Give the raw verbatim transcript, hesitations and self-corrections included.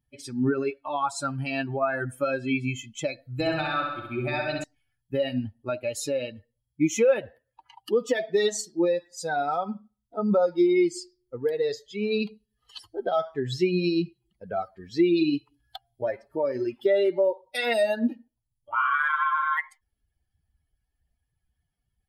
some really awesome hand-wired fuzzies. You should check them out. If you haven't, then, like I said, you should. We'll check this with some Humbuggies, a Red S G, a Doctor Z, a Doctor Z, white coily cable, and